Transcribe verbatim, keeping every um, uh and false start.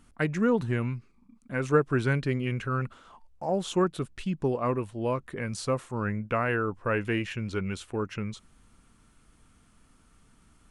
I drilled him, as representing in turn all sorts of people out of luck and suffering dire privations and misfortunes.